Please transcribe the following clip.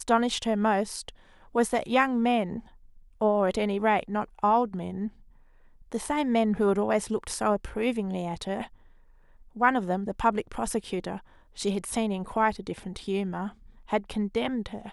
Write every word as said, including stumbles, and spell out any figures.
astonished her most was that young men, or at any rate not old men, the same men who had always looked so approvingly at her, one of them, the public prosecutor, she had seen in quite a different humour, had condemned her,